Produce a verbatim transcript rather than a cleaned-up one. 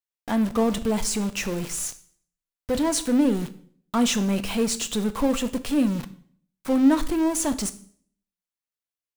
and God bless your choice. But as for me, I shall make haste to the court of the king, for nothing will satisfy